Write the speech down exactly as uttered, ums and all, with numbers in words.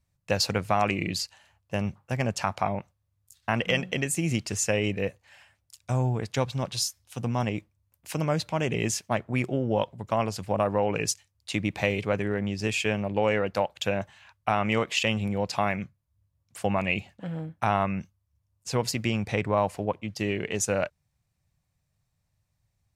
their sort of values, then they're going to tap out. And, mm. and, and it's easy to say that, oh, a job's not just for the money. For the most part, it is. Like, we all work, regardless of what our role is, to be paid, whether you're a musician, a lawyer, a doctor, um, you're exchanging your time for money. Mm-hmm. Um, so obviously being paid well for what you do is a